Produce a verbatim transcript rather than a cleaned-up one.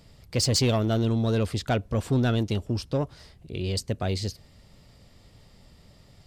que se siga ahondando en un modelo fiscal profundamente injusto y este país es